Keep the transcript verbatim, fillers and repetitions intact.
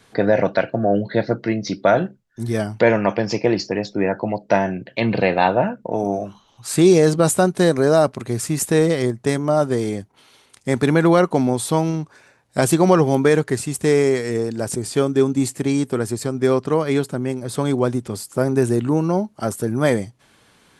que derrotar como un jefe principal, Ya. pero no pensé que la historia estuviera como tan enredada o... Sí, es bastante enredada porque existe el tema de, en primer lugar, como son, así como los bomberos que existe eh, la sección de un distrito, la sección de otro, ellos también son igualitos, están desde el uno hasta el nueve.